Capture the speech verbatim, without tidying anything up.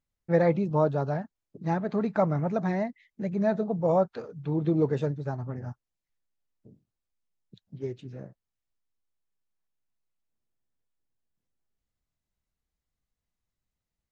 Varieties बहुत ज्यादा है, यहाँ पे थोड़ी कम है, मतलब है, लेकिन यार तुमको बहुत दूर दूर लोकेशन पे जाना पड़ेगा, ये चीज है।